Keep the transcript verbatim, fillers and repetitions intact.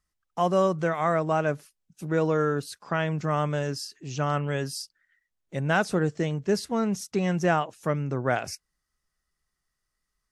although there are a lot of thrillers, crime dramas, genres, and that sort of thing, this one stands out from the rest.